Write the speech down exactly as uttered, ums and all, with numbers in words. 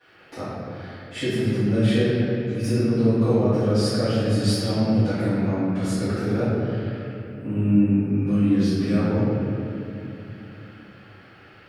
Tak. Siedzę w tym lesie, widzę tylko dookoła teraz z każdej ze stron, bo taką mam perspektywę. Mm, No i jest biało.